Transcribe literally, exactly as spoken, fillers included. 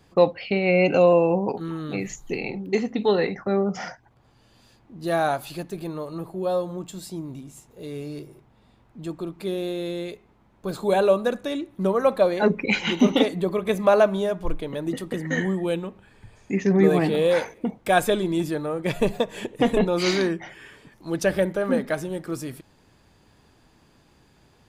Cuphead o Mm, este, de ese tipo de juegos. ya, fíjate que no, no he jugado muchos indies. Eh, yo creo que, pues jugué al Undertale, no me lo acabé. Aunque Yo creo que, yo creo que es mala mía porque me han dicho que es muy bueno. sí, eso es muy Lo bueno. dejé casi al inicio, ¿no? No sé si mucha gente me casi me crucifica.